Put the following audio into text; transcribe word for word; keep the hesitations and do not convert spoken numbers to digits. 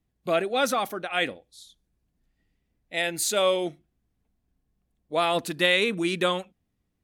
but it was offered to idols. And so, while today we don't